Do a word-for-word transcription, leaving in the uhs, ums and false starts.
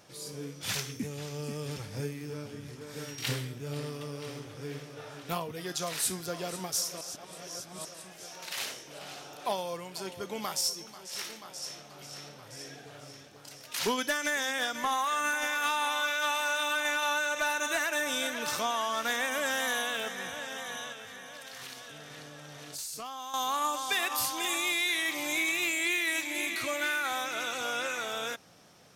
ناله جان سوز اگر مست آروم زک بگو مستی بودن ما بر در این خانه ثابت می